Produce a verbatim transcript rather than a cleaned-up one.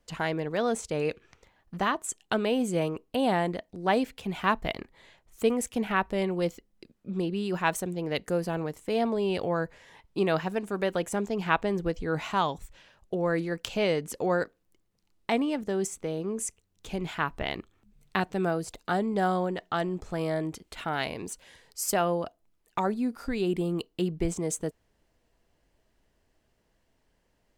time in real estate, that's amazing. And life can happen. Things can happen with, maybe you have something that goes on with family, or, you know, heaven forbid, like something happens with your health or your kids, or any of those things can happen at the most unknown, unplanned times. So are you creating a business that